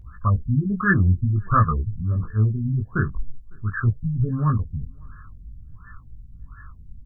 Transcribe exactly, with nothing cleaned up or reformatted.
By few degrees he recovered the integrity of the truth, which was even wonderful.